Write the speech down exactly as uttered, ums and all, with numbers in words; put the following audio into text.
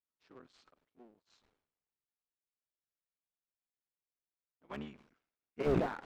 purest applause. And when you hear that,